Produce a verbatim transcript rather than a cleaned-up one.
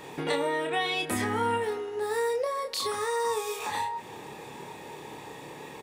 อะไรทรมานหัวใจ